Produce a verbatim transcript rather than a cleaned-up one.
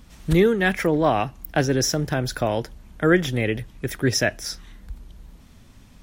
New natural law, as it is sometimes called, originated with grisettes.